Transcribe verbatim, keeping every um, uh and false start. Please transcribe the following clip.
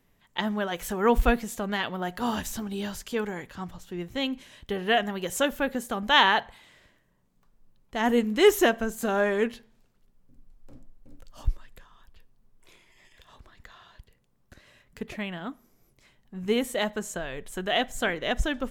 And we're like, so we're all focused on that. And we're like, oh, if somebody else killed her, it can't possibly be the thing. Da, da, da. And then we get so focused on that, that in this episode, oh my God. Oh my God. Katrina, this episode, so the episode, the episode before,